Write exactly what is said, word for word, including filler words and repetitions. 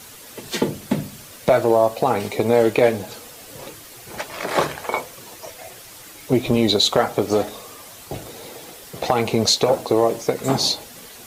bevel our plank, and there again we can use a scrap of the planking stock, the right thickness,